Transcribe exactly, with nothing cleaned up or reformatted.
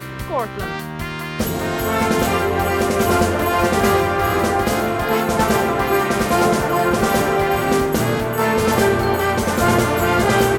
Cortland.